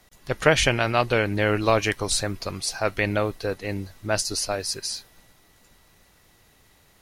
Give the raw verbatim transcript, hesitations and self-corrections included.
Depression and other neurological symptoms have been noted in mastocytosis.